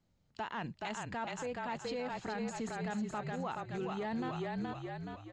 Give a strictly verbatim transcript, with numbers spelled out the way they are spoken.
S K P K C Fransiskan Papua Yuliana